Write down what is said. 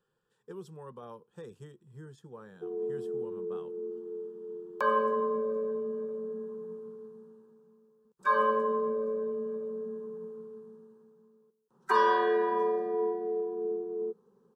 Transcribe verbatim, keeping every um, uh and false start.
It was more about, hey, here, here's who I am. Here's who I'm about.